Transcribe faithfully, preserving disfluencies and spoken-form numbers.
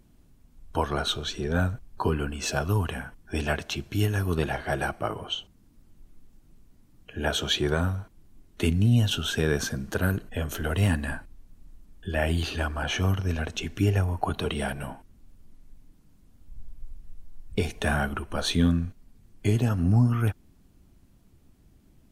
por la sociedad colonizadora del archipiélago de las Galápagos. La sociedad tenía su sede central en Floreana, la isla mayor del archipiélago ecuatoriano. Esta agrupación era muy respetada